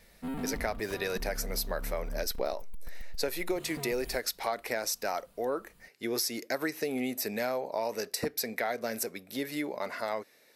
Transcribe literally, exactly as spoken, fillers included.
is a copy of the Daily Text on a smartphone as well. So if you go to daily text podcast dot org, you will see everything you need to know, all the tips and guidelines that we give you on how